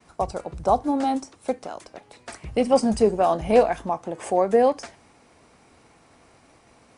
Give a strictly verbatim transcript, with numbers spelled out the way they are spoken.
wat er op dat moment verteld werd. Dit was natuurlijk wel een heel erg makkelijk voorbeeld.